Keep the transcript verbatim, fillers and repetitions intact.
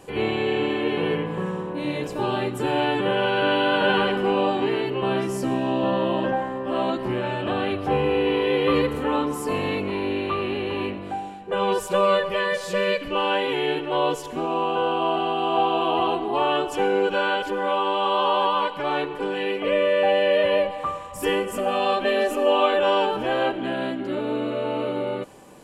It finds an echo in my soul. How can I keep from singing? No storm can shake my inmost calm, while to that rock I'm clinging, since love is Lord of heaven and earth.